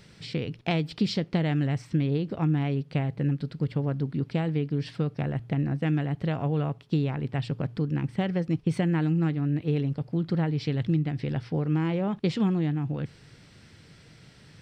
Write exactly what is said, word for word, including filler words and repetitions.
Egy kisebb terem lesz még, amelyiket nem tudtuk, hogy hova dugjuk el, végül is föl kellett tenni az emeletre, ahol a kiállításokat tudnánk szervezni, hiszen nálunk nagyon élénk a kulturális élet mindenféle formája, és van olyan, ahol